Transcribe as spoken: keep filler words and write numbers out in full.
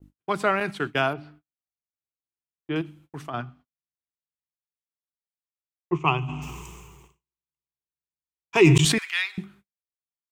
What's our answer, guys? Good? We're fine. We're fine. Hey, did you see the game?